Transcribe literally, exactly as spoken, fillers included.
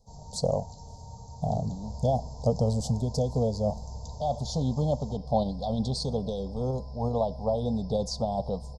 So, um, yeah, th- those are some good takeaways, though. Yeah, for sure. You bring up a good point. I mean, just the other day, we're we're like right in the dead smack of